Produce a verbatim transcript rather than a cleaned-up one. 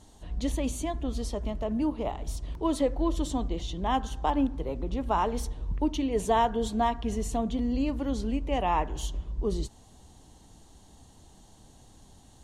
de seiscentos e setenta mil reais. Os recursos são destinados para a entrega de vales utilizados na aquisição de livros literários. Os